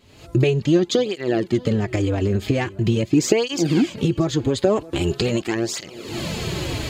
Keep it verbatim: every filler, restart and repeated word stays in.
veintiocho y en el Altite en la calle Valencia dieciséis uh-huh. y por supuesto en Clínicas